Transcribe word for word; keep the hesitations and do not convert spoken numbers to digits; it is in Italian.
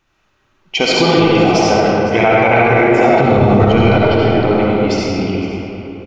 Ciascuno dei cluster era caratterizzato da un progetto architettonico distintivo.